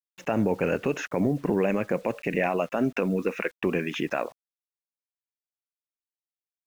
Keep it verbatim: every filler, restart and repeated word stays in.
està en boca de tots com un problema que pot crear la tan temuda fractura digital.